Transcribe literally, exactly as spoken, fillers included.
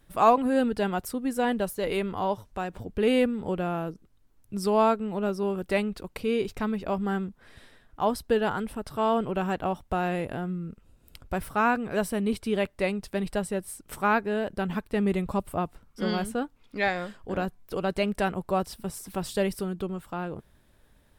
auf Augenhöhe mit deinem Azubi sein, dass der eben auch bei Problemen oder Sorgen oder so denkt, okay, ich kann mich auch meinem Ausbilder anvertrauen oder halt auch bei, ähm, bei Fragen, dass er nicht direkt denkt, wenn ich das jetzt frage, dann hackt er mir den Kopf ab, so mhm. weißt du? Ja, ja. Oder, ja. oder denkt dann, oh Gott, was, was stelle ich so eine dumme Frage?